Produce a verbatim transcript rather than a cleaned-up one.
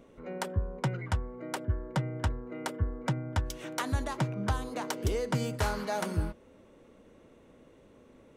Another banger, baby, calm down.